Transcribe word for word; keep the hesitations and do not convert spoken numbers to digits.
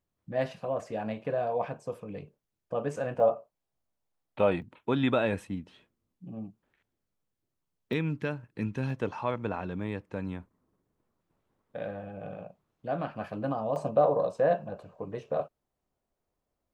ماشي خلاص، يعني كده واحد صفر ليا. طب اسأل انت بقى. طيب قول لي بقى يا سيدي، مم. امتى انتهت الحرب العالمية التانية؟ آه لا، ما احنا خلينا عواصم بقى ورؤساء، ما تدخليش بقى.